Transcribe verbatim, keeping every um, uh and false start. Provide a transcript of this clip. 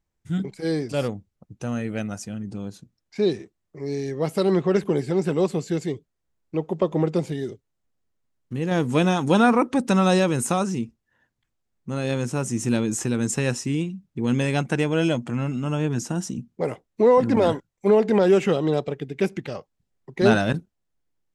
Ujú. Entonces, Claro, el tema de hibernación y todo eso. sí, eh, va a estar en mejores condiciones el oso, sí o sí. No ocupa comer tan seguido. Mira, buena, buena respuesta, no la había pensado así. No la había pensado así. Si la, si la pensáis así, igual me decantaría por el león, pero no, no lo había pensado así. Bueno, una Es última, buena. una última, Joshua, mira, para que te quedes picado. ¿Ok? Dale, a ver.